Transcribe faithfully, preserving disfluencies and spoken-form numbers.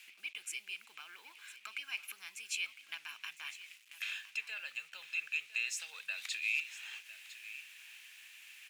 biết được diễn biến của bão lũ, có kế hoạch phương án di chuyển đảm bảo an toàn. Tiếp theo là những thông tin kinh tế xã hội đáng chú ý.